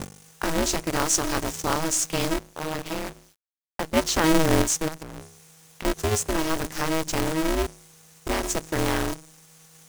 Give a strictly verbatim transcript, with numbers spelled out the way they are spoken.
I wish I could also have a flawless skin, or like hair. A bit shinier and smoother. I'm pleased that I have a Kylie Jenner in me. That's it for now.